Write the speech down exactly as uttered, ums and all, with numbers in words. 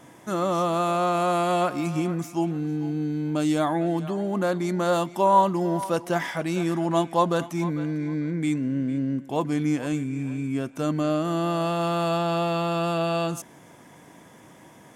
ثم يعودون لما قالوا فتحرير رقبة من قبل أن يتماس